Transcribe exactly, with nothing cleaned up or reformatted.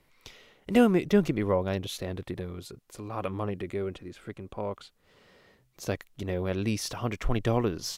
And don't, don't get me wrong, I understand that, you know, it's, it's a lot of money to go into these freaking parks. It's like, you know, at least one hundred twenty dollars